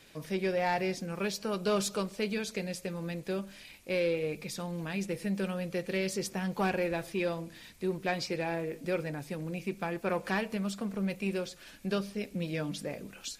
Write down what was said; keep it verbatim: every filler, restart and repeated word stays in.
O Concello de Ares, no resto dos concellos que neste momento, eh, que son máis de ciento noventa e tres, están coa redacción de un plan xeral de ordenación municipal para o cal temos comprometidos doce millóns de euros.